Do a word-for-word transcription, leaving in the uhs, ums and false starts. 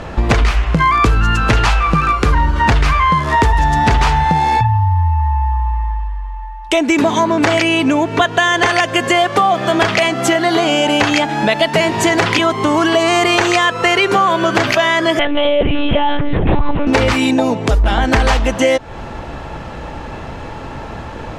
कहंदी मोम मेरी नू पता ना लग जे बहुत मैं टेंशन ले रही आ। मैं कहा टेंशन क्यों तू ले रही आ, तेरी मोम भी फैन है मेरी आ। मोम मेरी नू पता ना लग जे